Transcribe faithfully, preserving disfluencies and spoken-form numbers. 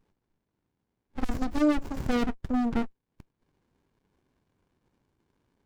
Разделите сыр, книга.